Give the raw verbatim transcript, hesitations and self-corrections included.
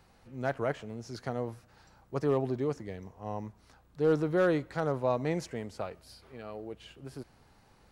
in that direction, and this is kind of what they were able to do with the game. Um, they're the very kind of uh, mainstream sites, you know, which this is